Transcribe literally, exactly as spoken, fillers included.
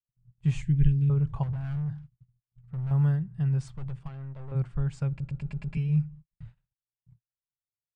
distribute a load called M for moment, and this will define the load for sub key.